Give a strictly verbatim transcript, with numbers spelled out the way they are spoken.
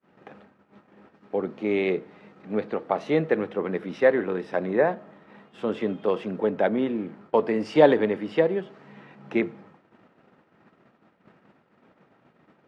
Porque nuestros pacientes, nuestros beneficiarios, los de sanidad, son ciento cincuenta mil potenciales beneficiarios que